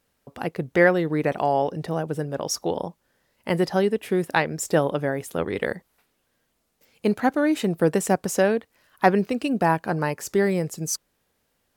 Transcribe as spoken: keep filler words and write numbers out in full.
I could barely read at all until I was in middle school. And to tell you the truth, I'm still a very slow reader. In preparation for this episode, I've been thinking back on my experience in school